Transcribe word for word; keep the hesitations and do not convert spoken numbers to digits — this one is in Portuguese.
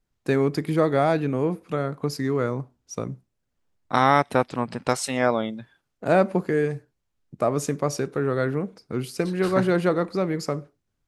Tem outra que jogar de novo pra conseguir o elo, sabe? Ah, tá, tu não tentar sem ela ainda. É, porque tava sem parceiro pra jogar junto. Eu sempre eu gosto de jogar com os amigos, sabe?